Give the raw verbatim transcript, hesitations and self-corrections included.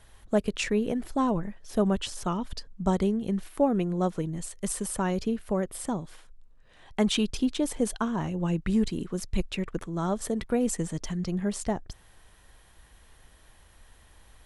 Like a tree in flower, so much soft, budding, informing loveliness is society for itself. And she teaches his eye why beauty was pictured with loves and graces attending her steps.